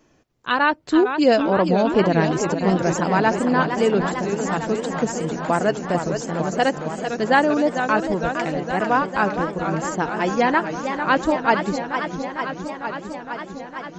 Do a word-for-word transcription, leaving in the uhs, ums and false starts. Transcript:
አራቱ የኦሮሞ ፌደራሊስት ኮንግረስ አባላትና ሌሎች ተሳታፊዎች ክስ እንዲቋረጥ በተወሰነው መሰረት በዛሬው ዕለት አቶ በቀለ ገርባ፣ አቶ ጉርሜሳ አያና፣ አቶ አዲስ